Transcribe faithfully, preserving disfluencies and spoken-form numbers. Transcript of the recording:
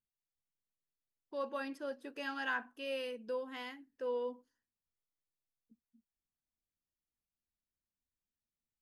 four points हो चुके हैं और आपके दो हैं तो